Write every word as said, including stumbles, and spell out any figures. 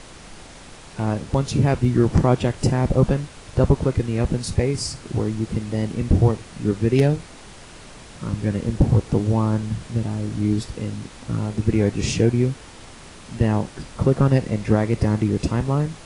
Uh, once you have the, your project tab open, double click in the open space where you can then import your video. I'm going to import the one that I used in uh, the video I just showed you. Now click on it and drag it down to your timeline.